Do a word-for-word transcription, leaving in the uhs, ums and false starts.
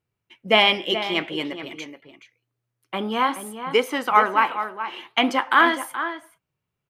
then it then can't be it in, can't the be in the pantry. And yes, and yes this is our, this life. Is our life. And to us, and to us